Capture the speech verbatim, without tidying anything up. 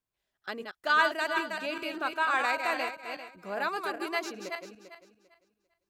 आनी काल रातीं गेटीर म्हाका आडायताले, घरा वचूंक दिनाशिल्ले.